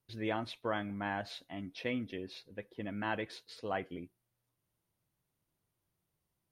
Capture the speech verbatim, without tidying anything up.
the unsprung mass and changes the kinematics slightly.